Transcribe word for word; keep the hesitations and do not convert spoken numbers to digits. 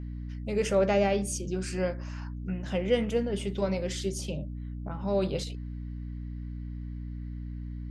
那个时候大家一起就是，嗯，很认真的去做那个事情，然后也是